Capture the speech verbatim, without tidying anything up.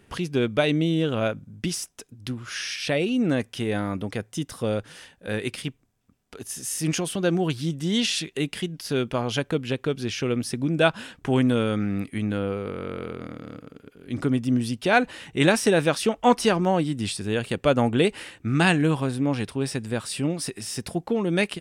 prise de Bymir Beast du Shane, qui est un, donc un titre euh, écrit. C'est une chanson d'amour yiddish écrite par Jacob Jacobs et Sholom Segunda pour une, une, une comédie musicale. Et là, c'est la version entièrement yiddish, c'est-à-dire qu'il n'y a pas d'anglais. Malheureusement, j'ai trouvé cette version. C'est, c'est trop con, le mec